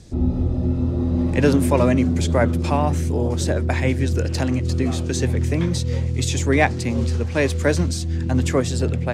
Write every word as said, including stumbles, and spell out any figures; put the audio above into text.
It doesn't follow any prescribed path or set of behaviours that are telling it to do specific things. It's just reacting to the player's presence and the choices that the player